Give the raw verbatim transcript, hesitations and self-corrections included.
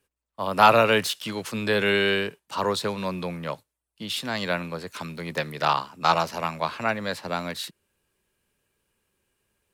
어 나라를 지키고 군대를 바로 세운 원동력이 신앙이라는 것에 감동이 됩니다. 나라 사랑과 하나님의 사랑을 시